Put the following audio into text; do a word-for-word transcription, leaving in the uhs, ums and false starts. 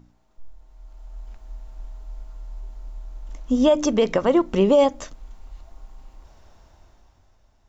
я тебе говорю привет